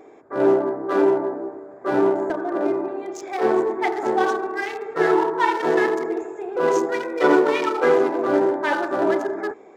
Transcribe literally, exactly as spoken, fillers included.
Someone give me a chance at this flashing breakthrough. I deserve to be seen. The screen feels way overdue. I was born to